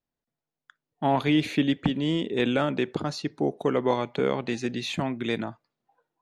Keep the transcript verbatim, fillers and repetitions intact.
Henri Filippini est l'un des principaux collaborateurs des éditions Glénat.